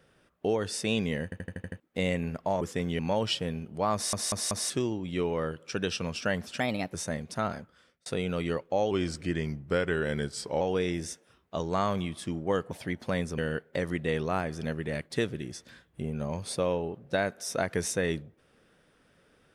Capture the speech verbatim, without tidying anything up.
or senior in all within your motion while to your traditional strength training at the same time. So, you know, you're always getting better, and it's always allowing you to work with three planes of your everyday lives and everyday activities, you know. So that's, I could say,